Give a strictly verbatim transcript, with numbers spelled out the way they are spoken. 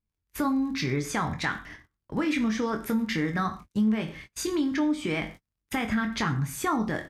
增值校长。为什么说增值呢？因为新民中学在它长校的